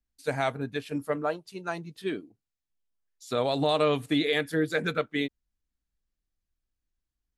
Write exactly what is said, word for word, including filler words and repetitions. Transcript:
to have an edition from nineteen ninety-two. So a lot of the answers ended up being